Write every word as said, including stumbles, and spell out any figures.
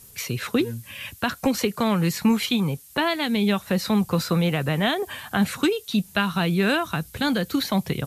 ces fruits. Mmh. Par conséquent, le smoothie n'est pas la meilleure façon de consommer la banane, un fruit qui, par ailleurs, a plein d'atouts santé.